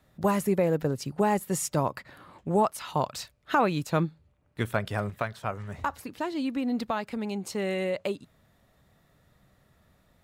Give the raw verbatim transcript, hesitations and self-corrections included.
Where's the availability? Where's the stock? What's hot? How are you, Tom? Good, thank you, Helen. Thanks for having me. Absolute pleasure. You've been in Dubai coming into eight